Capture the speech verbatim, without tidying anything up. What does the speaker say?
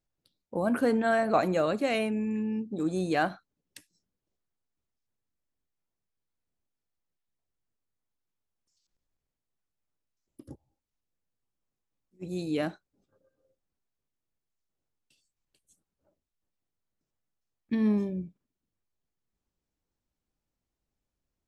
Ủa anh Khuynh ơi, gọi nhỡ cho em vụ gì vậy? Vụ gì vậy? Ừ,